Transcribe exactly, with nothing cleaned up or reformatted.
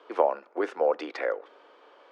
On with more details.